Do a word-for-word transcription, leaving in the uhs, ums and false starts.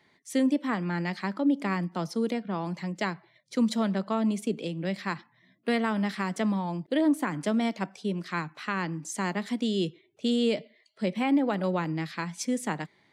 ซึ่งที่ผ่านมานะคะก็มีการต่อสู้เรียกร้องทั้งจากชุมชนแล้วก็นิสิตเองด้วยค่ะโดยเรานะคะจะมองเรื่องศาลเจ้าแม่ทับทิมค่ะผ่านสารคดีที่เผยแพร่ในวันโอวันนะคะชื่อสาร